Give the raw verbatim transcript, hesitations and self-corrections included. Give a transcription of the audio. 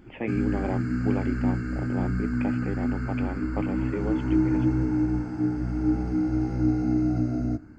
Seguí una gran popularitat en l'àmbit castellanoparlant per les seues primeres obres.